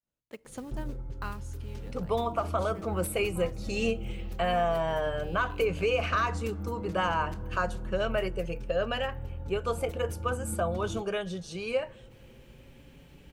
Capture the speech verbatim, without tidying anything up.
Like some of them ask you. Muito bom estar falando com vocês aqui uh, na T V, rádio, YouTube da Rádio Câmara e T V Câmara. E eu estou sempre à disposição. Hoje um grande dia.